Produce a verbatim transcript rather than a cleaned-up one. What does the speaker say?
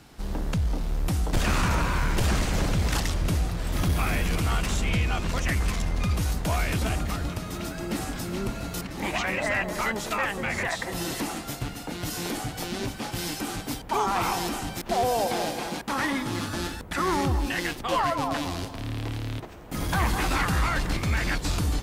I do not see enough pushing. Why is that cart? Why is that cart stopped, maggots? Five, four, three, two, negatory. Get to the cart, maggots!